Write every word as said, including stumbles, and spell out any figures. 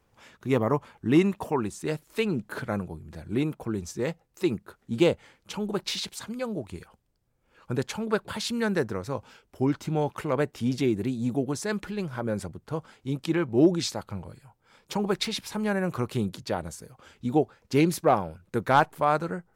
그게 바로 린 콜린스의 Think라는 곡입니다. 린 콜린스의 Think. 이게 천구백칠십삼 년 곡이에요. 그런데 천구백팔십 년대 들어서 볼티모어 클럽의 디제이들이 이 곡을 샘플링하면서부터 인기를 모으기 시작한 거예요. 천구백칠십삼 년에는 그렇게 인기 있지 않았어요. 이 곡 제임스 브라운, The Godfather